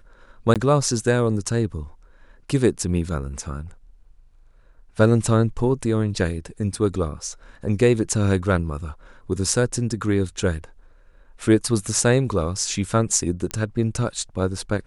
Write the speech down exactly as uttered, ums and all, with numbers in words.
My glass is there on the table. Give it to me, Valentine." Valentine poured the orangeade into a glass and gave it to her grandmother with a certain degree of dread, for it was the same glass she fancied that had been touched by the spectre.